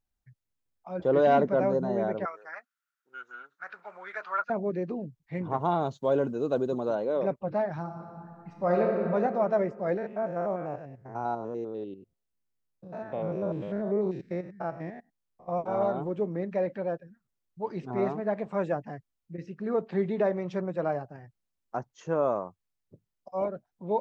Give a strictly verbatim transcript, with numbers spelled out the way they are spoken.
और चलो तुझे यार नहीं कर पता उस देना मूवी में यार। क्या होता है। हम्म हम्म। मैं तुमको मूवी का थोड़ा सा वो दे दूं, हिंट। हाँ हाँ स्पॉइलर दे दो तभी तो मजा आएगा। मतलब पता है, हाँ स्पॉइलर मजा तो आता है भाई, स्पॉइलर ज्यादा मजा आता है। हाँ वही वही। मतलब उसमें वो लोग स्पेस में आते हैं, और हाँ वो जो मेन कैरेक्टर रहता है ना, वो स्पेस हाँ। में जाके फंस जाता है। बेसिकली वो थ्री डी डायमेंशन में चला जाता है। अच्छा। और वो